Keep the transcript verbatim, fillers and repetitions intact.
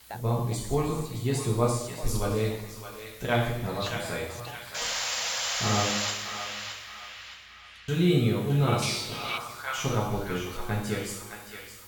вам использовать, если у вас позволяет трафик на вашем сайте. К сожалению, у нас хорошо работает контекст